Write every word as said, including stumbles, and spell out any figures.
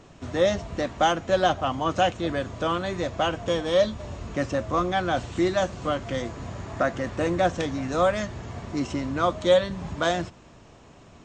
De, de parte de la famosa Gibertona y de parte de él, que se pongan las pilas para que, para que tenga seguidores, y si no quieren, vayan.